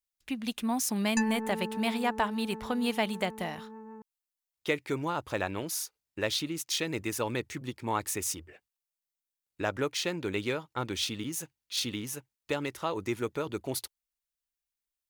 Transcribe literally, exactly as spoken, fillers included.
publiquement son mainnet avec Meria parmi les premiers validateurs. Quelques mois après l'annonce, la Chiliz Chain est désormais publiquement accessible. La blockchain de Layer un de Chiliz, Chiliz, permettra aux développeurs de construire